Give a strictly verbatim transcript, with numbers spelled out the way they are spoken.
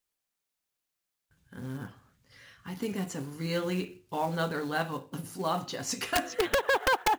Uh, I think that's a really all 'nother level of love, Jessica.